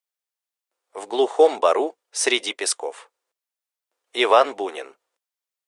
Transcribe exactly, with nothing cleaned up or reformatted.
В глухом бару, среди песков. Иван Бунин.